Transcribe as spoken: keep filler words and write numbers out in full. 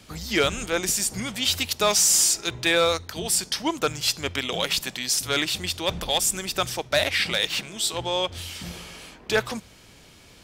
weil es ist nur wichtig, dass der große Turm dann nicht mehr beleuchtet ist, weil ich mich dort draußen nämlich dann vorbeischleichen muss, aber der kommt